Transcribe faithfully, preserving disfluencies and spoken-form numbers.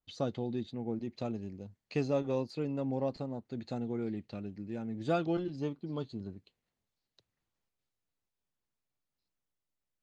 Offside olduğu için o gol de iptal edildi. Keza Galatasaray'ın da Morata'nın attığı bir tane gol öyle iptal edildi. Yani güzel gol, zevkli bir maç izledik.